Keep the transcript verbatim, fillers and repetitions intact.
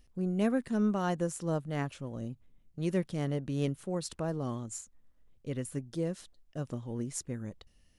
We never come by this love naturally, neither can it be enforced by laws. It is the gift of the Holy Spirit.